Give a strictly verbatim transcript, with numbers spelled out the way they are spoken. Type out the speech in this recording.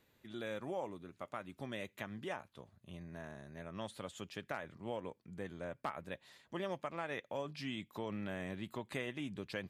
il ruolo del papà, di come è cambiato in, nella nostra società il ruolo del padre. Vogliamo parlare oggi con Enrico Cheli, docente